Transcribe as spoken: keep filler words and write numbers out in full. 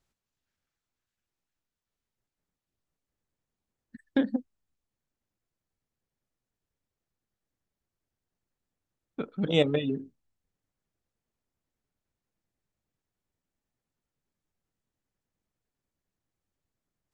مية مية.